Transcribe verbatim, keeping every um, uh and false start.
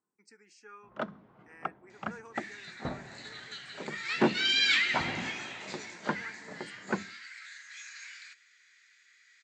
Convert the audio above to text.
to the show, and we really hope you guys enjoy it.